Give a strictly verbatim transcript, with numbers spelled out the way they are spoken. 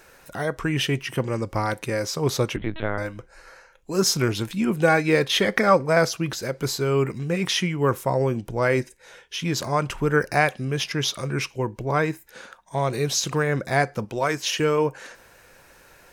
I appreciate you coming on the podcast. It was such a good time. Listeners, if you have not yet, check out last week's episode. Make sure you are following Blythe. She is on Twitter at mistress underscore Blythe, on Instagram at The Blythe Show.